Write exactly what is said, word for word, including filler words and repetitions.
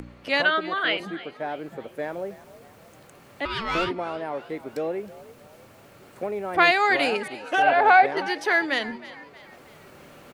Get online. Four-sleeper cabin for the family. forty mile an hour capability. twenty-nine priorities that are hard down. to determine.